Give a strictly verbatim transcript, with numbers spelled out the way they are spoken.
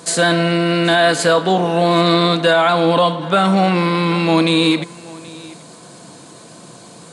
مس الناس ضر دعوا ربهم منيبين